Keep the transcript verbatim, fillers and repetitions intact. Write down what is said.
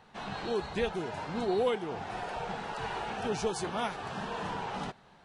O dedo no olho do Josimar.